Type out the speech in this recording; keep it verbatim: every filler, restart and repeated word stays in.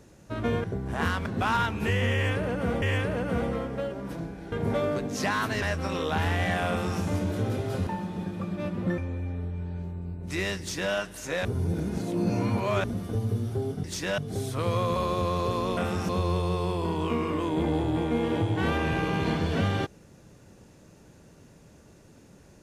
I'm about near, but Johnny at the last did just tell what just so.